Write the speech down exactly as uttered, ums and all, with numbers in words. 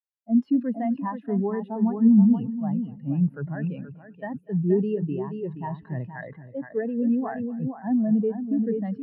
And two percent cash rewards on what you need, like paying for parking. That's the beauty of the Active Cash credit card. It's ready when you are, with unlimited two percent